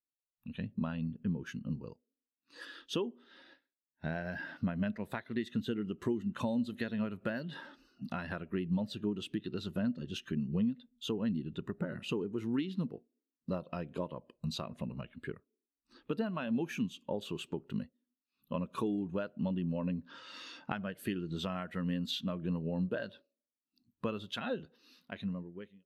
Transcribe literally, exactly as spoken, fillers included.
Okay, mind, emotion, and will. So, uh, my mental faculties considered the pros and cons of getting out of bed. I had agreed months ago to speak at this event. I just couldn't wing it, so I needed to prepare. So it was reasonable that I got up and sat in front of my computer. But then my emotions also spoke to me. On a cold, wet Monday morning, I might feel the desire to remain snug in a warm bed. But as a child, I can remember waking up.